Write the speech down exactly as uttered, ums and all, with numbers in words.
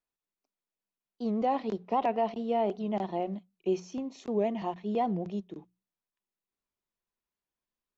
Indar ikaragarria egin arren, ezin zuen harria mugitu.